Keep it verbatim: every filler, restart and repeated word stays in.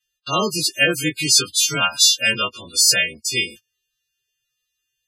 How did every piece of trash end up on the same tee?